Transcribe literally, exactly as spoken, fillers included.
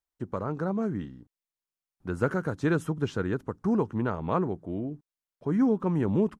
چې په رنګ رموي. د ځکه که چیرې څوک د شریعت په ټولو حکمونو عمل وکړو خو یو حکم یې موت